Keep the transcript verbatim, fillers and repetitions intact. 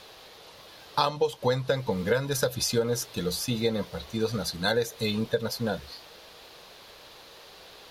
Ambos cuentan con grandes aficiones que los siguen en partidos nacionales e internacionales.